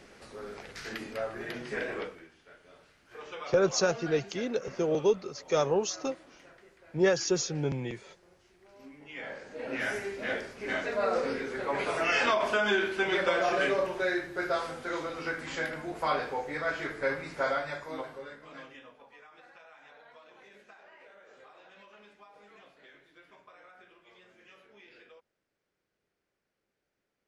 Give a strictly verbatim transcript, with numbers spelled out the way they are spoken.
Kra n tsaɛtin akkin, tuweḍ-d tkeṛṛust n yiɛessasen n nnif. Chcemy dać... Tutaj pytam z tego względu, że piszemy w uchwale. Popiera się w pełni starania kolegów. No nie no, popieramy starania, bo układu jest tak. Ale my możemy z własnym wnioskiem, zresztą w paragrafie drugim jest wnioskuje się do...